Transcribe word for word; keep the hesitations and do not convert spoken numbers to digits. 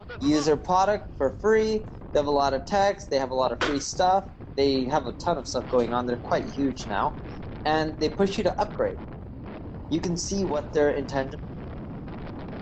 use their product for free. They have a lot of text. They have a lot of free stuff. They have a ton of stuff going on. They're quite huge now. And they push you to upgrade. You can see what their intention